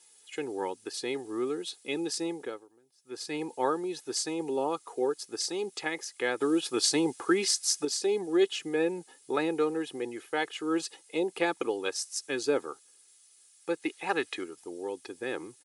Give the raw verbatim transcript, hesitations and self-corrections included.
Western world, the same rulers and the same governments, the same armies, the same law courts, the same tax gatherers, the same priests, the same rich men, landowners, manufacturers, and capitalists as ever. But the attitude of the world to them